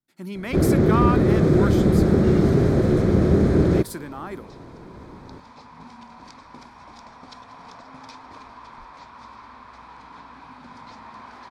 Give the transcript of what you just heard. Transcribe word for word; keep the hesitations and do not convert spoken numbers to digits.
And he makes it God and worships him. He makes it an idol.